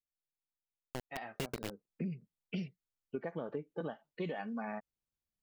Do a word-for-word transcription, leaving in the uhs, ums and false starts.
À, à, khoan từ từ. Tôi cắt lời tí, tức là cái đoạn mà